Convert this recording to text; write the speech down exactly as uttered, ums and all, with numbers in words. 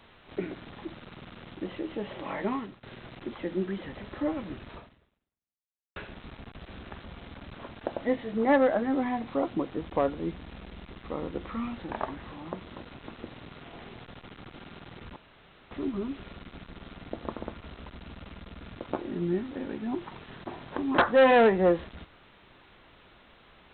This should just slide on. It shouldn't be such a problem. This is never, I've never had a problem with this part of the, part of the process before. Come on. Get in there, there we go. Come on, there it is.